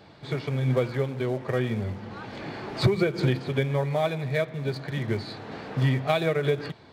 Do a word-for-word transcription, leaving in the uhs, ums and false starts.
Invasion der Ukraine. Zusätzlich zu den normalen Härten des Krieges, die alle relativ